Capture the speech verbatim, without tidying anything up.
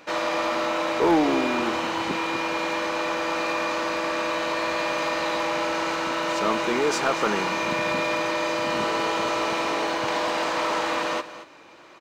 Something is happening.